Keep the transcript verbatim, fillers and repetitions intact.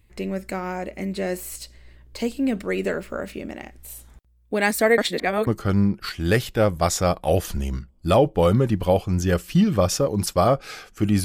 with God and just taking a breather for a few minutes. When I started, wir können schlechter Wasser aufnehmen. Laubbäume, die brauchen sehr viel Wasser und zwar für die